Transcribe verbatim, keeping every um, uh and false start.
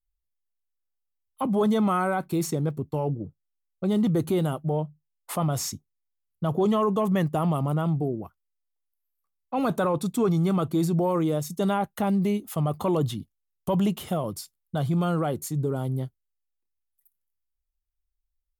ọ bụ onye maara ka esi emepụta ọgwụ, onye ndị bekee na-akpọ famasi, nakwa onye ọrụ gọọmenti ama ama na mba ụwa. Ọ nwetara ọtụtụ onyinye maka ezigbo ọrụ ya site n'aka ndị pharmacology, public health na human rights doro anya.